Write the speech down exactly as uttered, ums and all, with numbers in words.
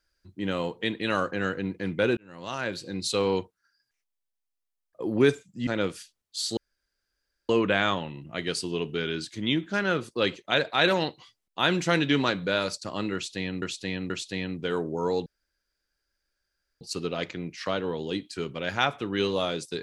you know, in, in our, in our, in, embedded in our lives. And so with you kind of slow, slow down, I guess a little bit is, can you kind of like, I, I don't, I'm trying to do my best to understand, understand, understand their world so that I can try to relate to it. But I have to realize that